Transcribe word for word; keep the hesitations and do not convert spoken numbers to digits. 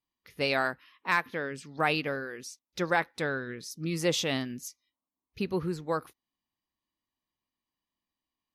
They are actors, writers, directors, musicians, people whose work